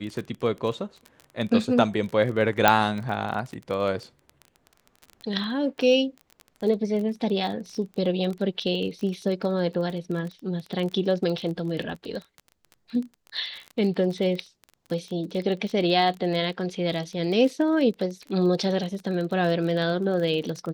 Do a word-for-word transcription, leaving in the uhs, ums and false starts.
y ese tipo de cosas. Entonces uh-huh. también puedes ver granjas y todo eso. Ah, ok. Bueno, pues eso estaría súper bien porque sí soy como de lugares más, más tranquilos, me engento muy rápido. Entonces, pues sí, yo creo que sería tener a consideración eso y pues muchas gracias también por haberme dado lo de los